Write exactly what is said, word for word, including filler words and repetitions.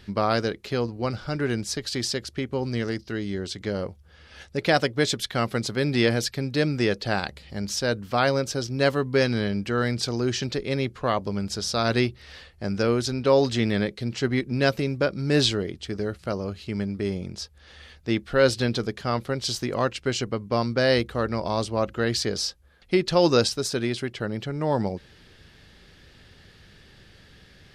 by that it killed one hundred sixty-six people nearly three years ago. The Catholic Bishops' Conference of India has condemned the attack and said violence has never been an enduring solution to any problem in society, and those indulging in it contribute nothing but misery to their fellow human beings. The president of the conference is the Archbishop of Bombay, Cardinal Oswald Gracias. He told us the city is returning to normal.